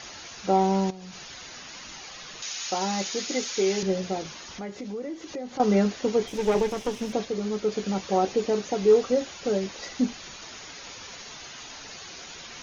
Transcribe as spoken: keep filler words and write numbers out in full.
Bah, bah, que tristeza, hein, Bárbara? Mas segura esse pensamento que eu vou te ligar daqui a pouquinho, tá chegando uma pessoa aqui na porta e eu quero saber o restante.